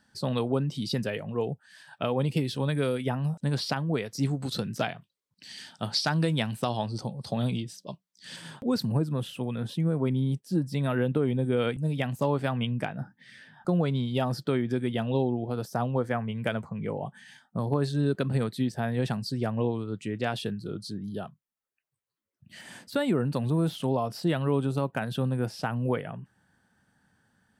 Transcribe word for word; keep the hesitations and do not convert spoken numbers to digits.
送的温体现宰羊肉，呃，维尼可以说那个羊那个膻味啊几乎不存在啊，呃，膻跟羊骚好像是同同样意思吧。为什么会这么说呢？是因为维尼至今啊，人对于那个那个羊骚味非常敏感啊，跟维尼一样是对于这个羊肉炉或者膻味非常敏感的朋友啊，呃，或者是跟朋友聚餐又想吃羊肉的绝佳选择之一啊。虽然有人总是会说啦，吃羊肉就是要感受那个膻味啊，